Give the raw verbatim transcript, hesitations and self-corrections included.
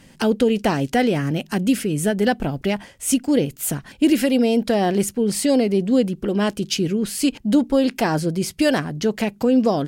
autorità italiane a difesa della propria sicurezza. Il riferimento è all'espulsione dei due diplomatici russi dopo il caso di spionaggio che ha coinvolto